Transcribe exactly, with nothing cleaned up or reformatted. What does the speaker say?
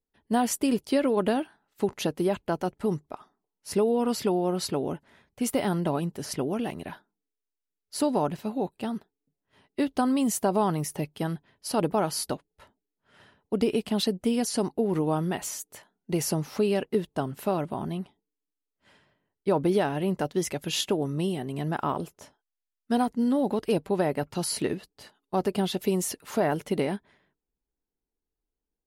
När stiltje råder fortsätter hjärtat att pumpa. Slår och slår och slår tills det en dag inte slår längre. Så var det för Håkan. Utan minsta varningstecken sa det bara stopp. Och det är kanske det som oroar mest. Det som sker utan förvarning. Jag begär inte att vi ska förstå meningen med allt. Men att något är på väg att ta slut och att det kanske finns skäl till det.